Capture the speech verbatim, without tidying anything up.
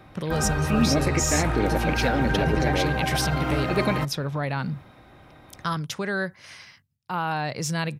versus the future, which I think is actually an interesting debate and sort of right on. Um, Twitter uh, is not a